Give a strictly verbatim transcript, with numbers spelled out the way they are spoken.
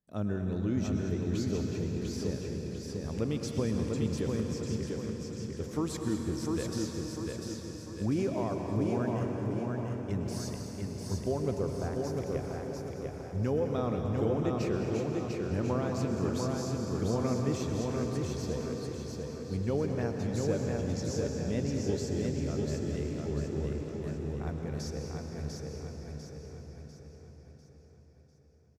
Under an illusion that you're still paying your sin. Now let me explain the two differences here. The first group is this. We are born in sin. We're born with our backs to God. No amount of going to church, memorizing verses, going on missions. We know in Matthew seven, Jesus said, many will say on that day, Lord, Lord, I'm going to say, I'm going to say,